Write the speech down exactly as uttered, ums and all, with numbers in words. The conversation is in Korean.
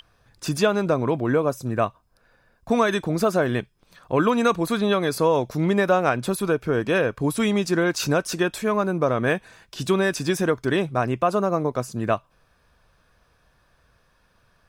지지하는 당으로 몰려갔습니다. 콩 아이디 공사사일 님, 언론이나 보수 진영에서 국민의당 안철수 대표에게 보수 이미지를 지나치게 투영하는 바람에 기존의 지지 세력들이 많이 빠져나간 것 같습니다.